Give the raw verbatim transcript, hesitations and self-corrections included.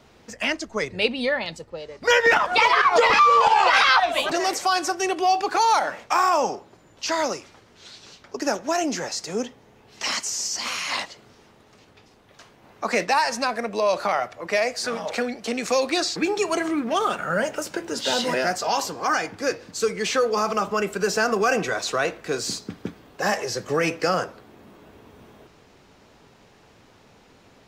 It's antiquated. Maybe you're antiquated. Maybe I'm Get out! Get out! Get out! Then let's find something to blow up a car. Oh, Charlie, look at that wedding dress, dude. That's sad. Okay, that is not gonna blow a car up, okay? So no. can we? Can you focus? We can get whatever we want, all right? Let's pick this bad Shit, boy up. That's awesome. All right, good. So you're sure we'll have enough money for this and the wedding dress, right? Because that is a great gun.